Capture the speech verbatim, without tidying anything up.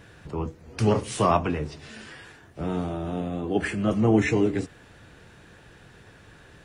этого дворца, блядь. В общем, на одного человека